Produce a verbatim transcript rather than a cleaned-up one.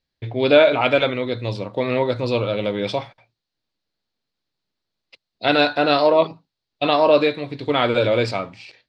وده العدالة من وجهة نظرك ومن وجهة نظر الأغلبية، صح؟ أنا أنا أرى أنا أرى ديت ممكن تكون عدالة وليس عدل.